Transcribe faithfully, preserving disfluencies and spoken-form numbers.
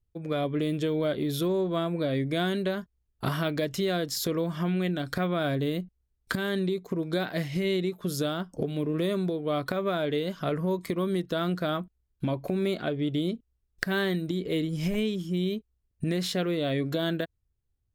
bwa burengye bwa izooba bwa Uganda ahagati ya Kisoro hamwe na Kabale kandi kuruga aheri kuza omu rurembo rwa Kabale hariho kilomita nka makumi abiri kandi eri haihi n'esharo ya Uganda.